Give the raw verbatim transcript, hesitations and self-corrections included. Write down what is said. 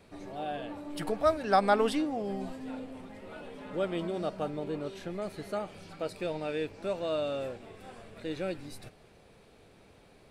Ouais. Tu comprends l'analogie ou... Ouais, mais nous on n'a pas demandé notre chemin, c'est ça? C'est parce qu'on avait peur euh, que les gens ils disent